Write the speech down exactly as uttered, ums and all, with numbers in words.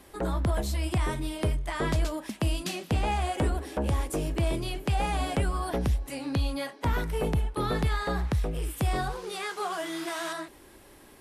Но больше я не летаю и не верю, я тебе не верю. Ты меня так и не понял и сделал мне больно.